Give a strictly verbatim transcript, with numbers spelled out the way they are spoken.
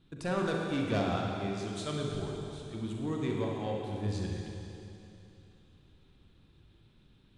The town of Iga is of some importance. It was worthy of a halt to visit it.